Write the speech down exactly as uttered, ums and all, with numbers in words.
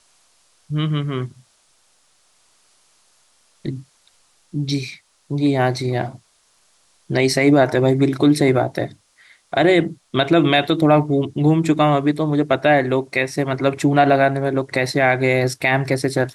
हम्म हम्म हम्म। जी जी हाँ जी हाँ। नहीं सही बात है भाई, बिल्कुल सही बात है। अरे मतलब मैं तो थोड़ा घूम घूम चुका हूँ अभी, तो मुझे पता है लोग कैसे, मतलब चूना लगाने में लोग कैसे आ गए हैं, स्कैम कैसे चल